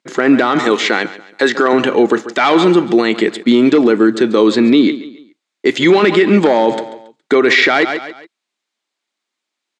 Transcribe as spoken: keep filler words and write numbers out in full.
friend Dom Hilsheim has grown to over thousands of blankets being delivered to those in need. If you want to get involved, go to Shy